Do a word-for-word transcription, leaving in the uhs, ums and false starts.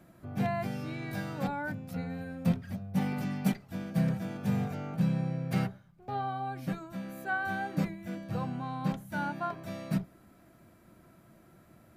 Yes, you are too. Bonjour, salut, comment ça va?